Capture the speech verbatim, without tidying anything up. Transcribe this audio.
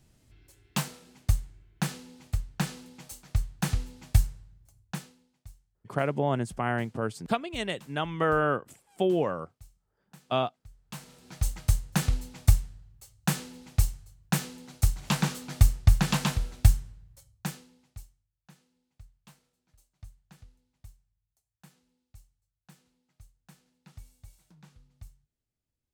Incredible and inspiring person. Coming in at number four, uh,